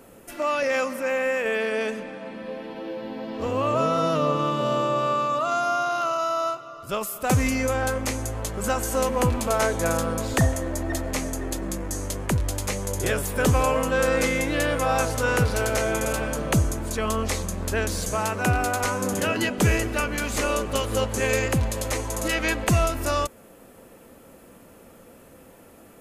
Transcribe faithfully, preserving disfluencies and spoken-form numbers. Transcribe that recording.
Twoje łzy, o, zostawiłem za sobą bagaż. Jestem wolny i nieważne, że wciąż deszcz pada. Ja nie pytam już o to, co ty, nie wiem po co.